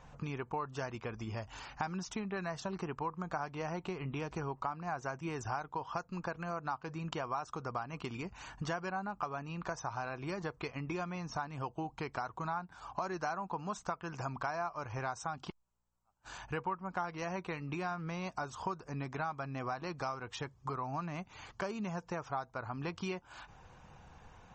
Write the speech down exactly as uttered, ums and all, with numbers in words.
अपनी रिपोर्ट जारी कर दी है। एमनेस्टी इंटरनेशनल की रिपोर्ट में कहा गया है कि इंडिया के हुक्काम ने आजादी इजहार को खत्म करने और नाक़िदीन की आवाज को दबाने के लिए जाबिराना कवानीन का सहारा लिया, जबकि इंडिया में इंसानी हुकूक के कारकुनान और इदारों को मुस्तकिल धमकाया और हिरासा किया। रिपोर्ट में कहा गया है कि इंडिया में अज खुद निगरां बनने वाले गांव रक्षक गिरोहों ने कई निहत्ते अफराद पर हमले किए।